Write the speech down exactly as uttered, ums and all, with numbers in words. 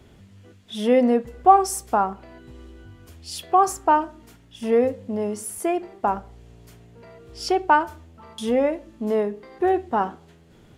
Je ne pense pas. Je pense pas. Je ne sais pas. Je sais pas. Je ne peux pas.